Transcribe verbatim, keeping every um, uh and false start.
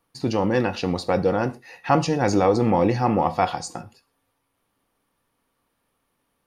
تو جامعه نقش مثبت دارند، همچنین از لحاظ مالی هم موفق هستند.